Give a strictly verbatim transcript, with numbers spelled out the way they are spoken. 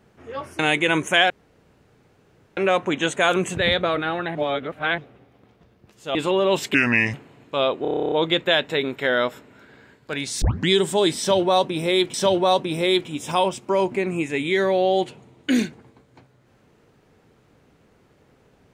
And I get them fat and up. We just got him today, about an hour and a half ago. So he's a little skinny, but we'll, we'll get that taken care of. But he's beautiful. He's so well behaved. So well behaved. He's housebroken. He's a year old.